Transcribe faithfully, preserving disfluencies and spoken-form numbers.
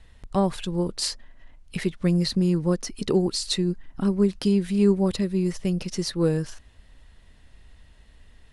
Afterwards, if it brings me what it ought to, I will give you whatever you think it is worth.